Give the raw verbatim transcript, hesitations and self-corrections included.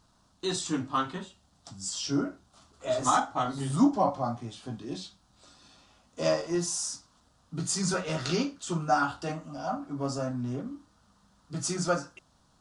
Ist schön punkig. Ist schön. Er ich mag Punk. Super punkig, finde ich. Er ist, beziehungsweise er regt zum Nachdenken an über sein Leben. Beziehungsweise